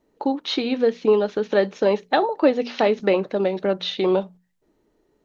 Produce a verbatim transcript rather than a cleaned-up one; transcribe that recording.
cultiva, assim, nossas tradições. É uma coisa que faz bem também pra autoestima.